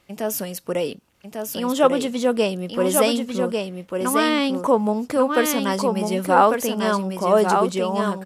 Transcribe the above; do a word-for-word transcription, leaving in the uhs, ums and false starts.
tentações por aí. Em um jogo de videogame, por exemplo, não é incomum que o personagem medieval tenha um código de honra